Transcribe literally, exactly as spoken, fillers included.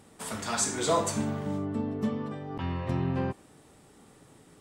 Fantastic result.